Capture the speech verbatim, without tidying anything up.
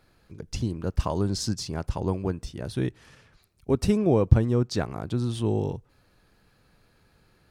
那个 team 的讨论事情啊，讨论问题啊，所以我听我的朋友讲啊，就是说